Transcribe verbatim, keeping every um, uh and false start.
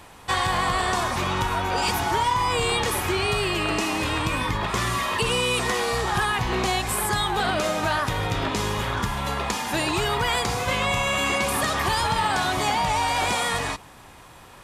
It's plain to see, Eden Park makes summer rock for you and me. So come on in.